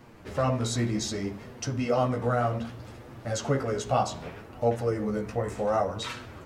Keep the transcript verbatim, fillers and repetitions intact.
from the C D C to be on the ground as quickly as possible, hopefully within twenty-four hours.